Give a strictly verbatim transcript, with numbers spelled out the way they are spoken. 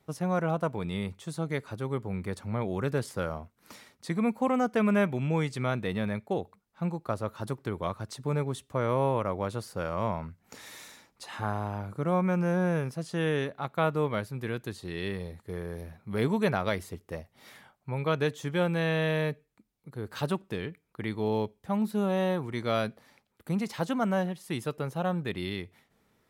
생활을 하다 보니 추석에 가족을 본 게 정말 오래됐어요. 지금은 코로나 때문에 못 모이지만 내년엔 꼭 한국 가서 가족들과 같이 보내고 싶어요 라고 하셨어요. 자, 그러면은 사실 아까도 말씀드렸듯이 그 외국에 나가 있을 때 뭔가 내 주변에 그 가족들 그리고 평소에 우리가 굉장히 자주 만날 수 있었던 사람들이